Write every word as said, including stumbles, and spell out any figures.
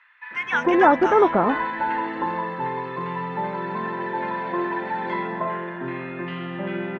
そんな開けたのか？